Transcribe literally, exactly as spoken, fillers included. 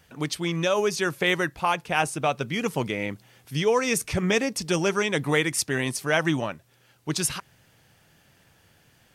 which we know is your favorite podcast about the beautiful game, Vuori is committed to delivering a great experience for everyone, which is